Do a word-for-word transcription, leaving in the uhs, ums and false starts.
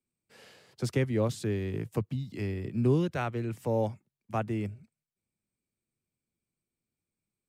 så skal vi også øh, forbi øh, noget, der vel for, var det